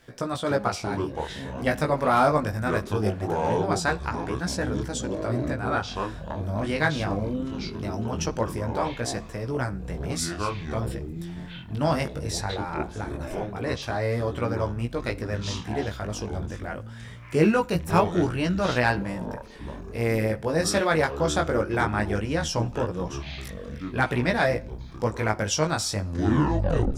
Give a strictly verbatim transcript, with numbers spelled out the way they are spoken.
Esto no suele pasar. Y ya está comprobado con decenas de estudios. El metabolismo basal apenas se reduce absolutamente nada. No llega ni a un, ni a un ocho por ciento, aunque se esté durante meses. Entonces, no es esa la, la razón, ¿vale? Este es otro de los mitos que hay que desmentir y dejarlo absolutamente claro. ¿Qué es lo que está ocurriendo realmente? Eh, pueden ser varias cosas, pero la mayoría son por dos. La primera es porque la persona se mueve